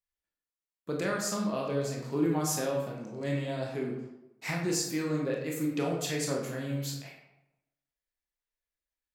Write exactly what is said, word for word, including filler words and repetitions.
But there are some others, including myself and Linnea, who have this feeling that if we don't chase our dreams,